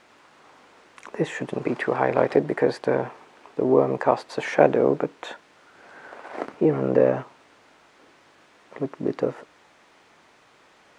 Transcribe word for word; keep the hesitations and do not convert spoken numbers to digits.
This shouldn't be too highlighted because the, the worm casts a shadow, but here and there a little bit of